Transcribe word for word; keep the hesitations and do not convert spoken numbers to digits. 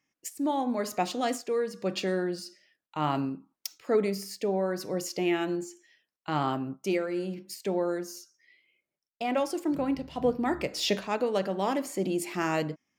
small, more specialized stores, butchers, um, produce stores or stands, um, dairy stores, and also from going to public markets. Chicago, like a lot of cities, had